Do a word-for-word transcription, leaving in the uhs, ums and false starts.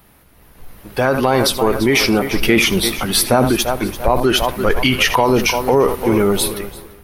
Deadlines for admission applications are established and published by each college or university.